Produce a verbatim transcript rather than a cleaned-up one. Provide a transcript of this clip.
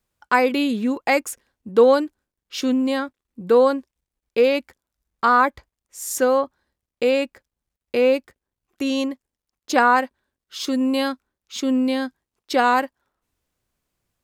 ID UX दोन शुन्य दोन एक आठ स एक एक तीन चार शुन्य शुन्य चार